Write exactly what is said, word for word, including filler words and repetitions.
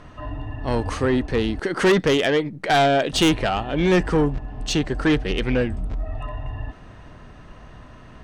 Oh, creepy. C creepy, I mean, uh, Chica. I'm gonna call Chica creepy, even though